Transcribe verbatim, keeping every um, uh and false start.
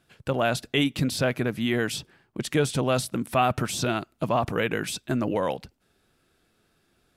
the last eight consecutive years, which goes to less than five percent of operators in the world.